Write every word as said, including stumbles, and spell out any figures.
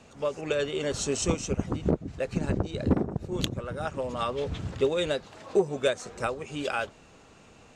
baad u leedahay inaad soo soo sharaxdid laakiin haddii fooska laga roonaado dee waa inaad u hogaansataa wixii aad